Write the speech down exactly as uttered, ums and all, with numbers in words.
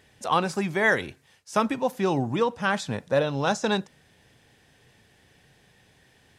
It's honestly vary. Some people feel real passionate that unless and